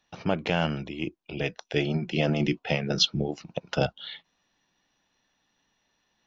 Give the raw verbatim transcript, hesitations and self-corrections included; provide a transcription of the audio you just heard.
Mahatma Gandhi led the Indian independence movement.